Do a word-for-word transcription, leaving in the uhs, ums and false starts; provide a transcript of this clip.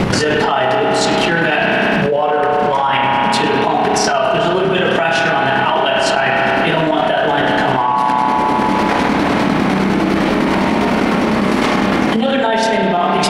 zip tie to secure that water line to the pump itself. There's a little bit of pressure on the outlet side. You don't want that line to come off. Another nice thing about these